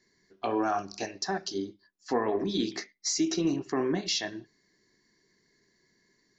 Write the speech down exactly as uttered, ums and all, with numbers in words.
around Kentucky for a week seeking information